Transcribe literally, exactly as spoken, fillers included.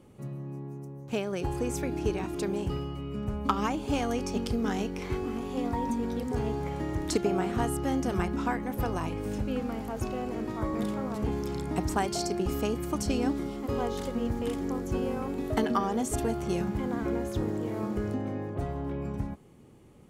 Haley, please repeat after me. I, Haley, take you, Mike. I, Haley, take you, Mike. To be my husband and my partner for life. To be my husband and partner for life. I pledge to be faithful to you. I pledge to be faithful to you. And honest with you. And honest with you.